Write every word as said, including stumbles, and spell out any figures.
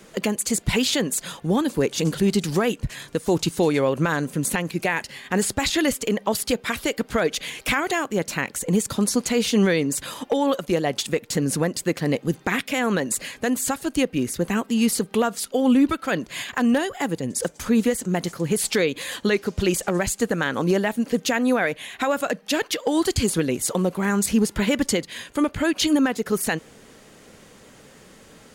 against his patients, one of which included rape. The forty-four-year-old man from Sant Cugat and a specialist in osteopathic approach carried out the attacks in his consultation rooms. All of the alleged victims went to the clinic with back ailments, then suffered the abuse without the use of gloves or lubricant, and no evidence of previous medical history. Local police arrested the man on the eleventh of January. However, a judge ordered his release on the grounds he was prohibited from approaching the medical centre.